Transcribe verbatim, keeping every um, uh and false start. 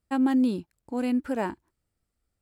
तामानि करेनफोरा